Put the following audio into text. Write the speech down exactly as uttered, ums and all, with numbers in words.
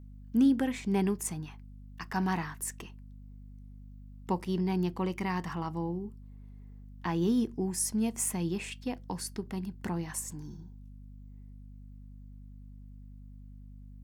nýbrž nenuceně a kamarádsky. Pokývne několikrát hlavou a její úsměv se ještě o stupeň projasní.